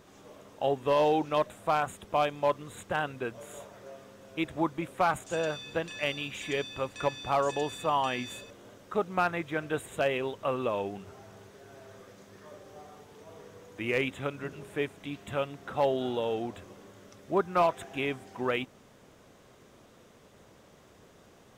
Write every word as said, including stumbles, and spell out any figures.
Although not fast by modern standards, it would be faster than any ship of comparable size could manage under sail alone. The eight hundred fifty ton coal load would not give great